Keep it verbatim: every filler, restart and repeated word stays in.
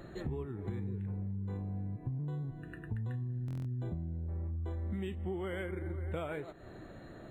devolver mi puerta es